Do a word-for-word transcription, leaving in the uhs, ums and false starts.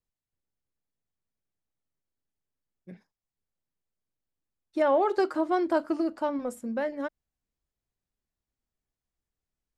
Ya orada kafan takılı kalmasın. Ben